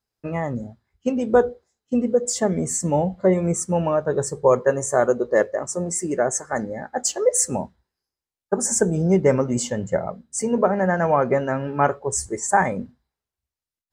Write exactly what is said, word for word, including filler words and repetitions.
nga niya, hindi ba't hindi ba't siya mismo, kayo mismo mga taga-suporta ni Sara Duterte ang sumisira sa kanya at siya mismo? Tapos sasabihin niyo demolition job. Sino ba ang nananawagan ng Marcos resign?